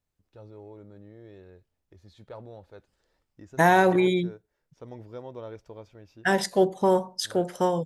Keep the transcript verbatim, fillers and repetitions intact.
quinze euros le menu et, et c'est super bon en fait. Et ça, ça Ah manque, oui, euh, ça manque vraiment dans la restauration ici. ah, je comprends, je Ouais. comprends.